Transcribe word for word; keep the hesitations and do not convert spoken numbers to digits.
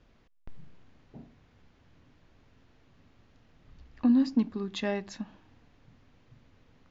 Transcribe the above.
у нас не получается